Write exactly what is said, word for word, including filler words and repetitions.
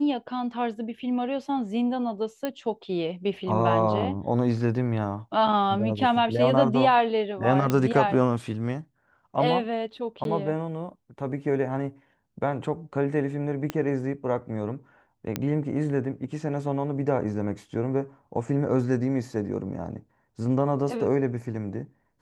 yakan tarzı bir film arıyorsan Zindan Adası çok iyi bir film Aa, bence. onu izledim ya. Aa, Zindan Adası. mükemmel bir şey. Ya da Leonardo diğerleri var. Leonardo Diğer. DiCaprio'nun filmi. Ama Evet, çok ama ben iyi. onu tabii ki öyle hani ben çok kaliteli filmleri bir kere izleyip bırakmıyorum. E, diyelim ki izledim. iki sene sonra onu bir daha izlemek istiyorum ve o filmi özlediğimi hissediyorum yani. Zindan Adası da Evet. öyle bir filmdi.